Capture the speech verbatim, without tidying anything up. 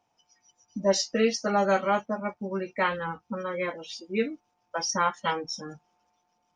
Després de la derrota republicana en la Guerra Civil, passà a França.